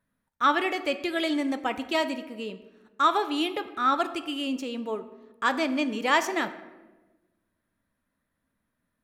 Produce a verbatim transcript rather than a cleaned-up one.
അവരുടെ തെറ്റുകളിൽ നിന്ന് പഠിക്കാതിരിക്കുകയും അവ വീണ്ടും ആവർത്തിക്കുകയും ചെയ്യുമ്പോൾ അതെന്നെ നിരാശനാക്കും.